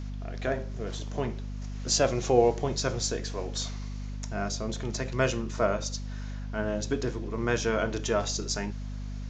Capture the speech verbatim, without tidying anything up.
Okay, which is zero point seven four or zero point seven six volts. Uh, so I'm just going to take a measurement first, and it's a bit difficult to measure and adjust at the same time.